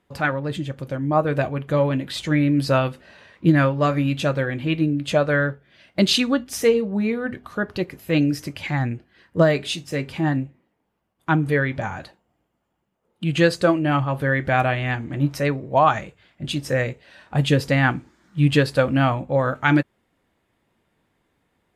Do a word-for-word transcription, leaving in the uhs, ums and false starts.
relationship with their mother that would go in extremes of, you know, loving each other and hating each other. And she would say weird, cryptic things to Ken. Like, she'd say, Ken, I'm very bad. You just don't know how very bad I am. And he'd say, why? And she'd say, I just am. You just don't know. Or I'm a